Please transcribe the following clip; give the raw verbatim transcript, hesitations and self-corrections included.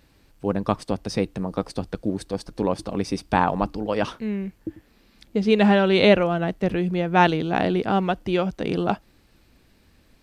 vuoden kaksituhattaseitsemän kaksituhattakuusitoista tulosta oli siis pääomatuloja. Mm. Ja siinähän oli eroa näiden ryhmien välillä, eli ammattijohtajilla